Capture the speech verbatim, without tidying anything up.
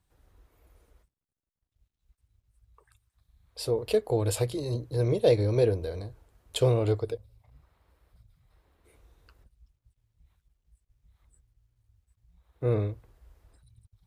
そう、結構俺先に未来が読めるんだよね。超能力で。うん。